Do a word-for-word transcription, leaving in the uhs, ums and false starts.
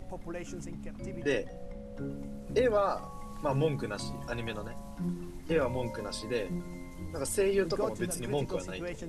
で、絵はまあ文句なし、アニメのね、絵は文句なしで、なんか声優とかも別に文句はない。